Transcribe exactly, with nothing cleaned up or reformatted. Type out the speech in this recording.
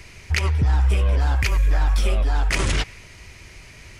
Pick it up, pick it up, pick it up, pick it up.